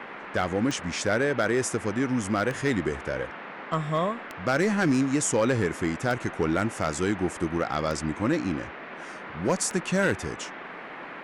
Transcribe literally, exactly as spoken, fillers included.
دوامش بیشتره، برای استفاده روزمره خیلی بهتره. آها. برای همین یه سوال حرفه‌ای تر که کلاً فضای گفتگو رو عوض میکنه اینه: What's the carriage؟